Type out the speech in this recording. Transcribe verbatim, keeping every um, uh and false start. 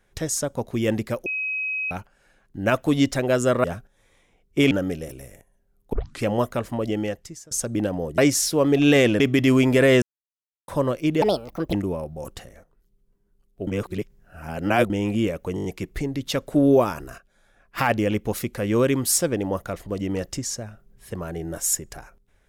tesa kwa kuiandika na kujitangaza raia ili na milele. Kwa mwaka elfu moja mia tisa sabini na moja, rais wa milele ilibidi Uingereza kono Idi Amin kumpindua Obote. Umekili ameingia kwenye kipindi cha kuuana hadi alipofika Yoweri Museveni mwaka elfu moja mia tisa themanini na sita.